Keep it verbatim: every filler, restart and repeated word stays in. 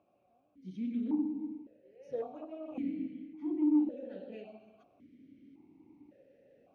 Did you know? So, having a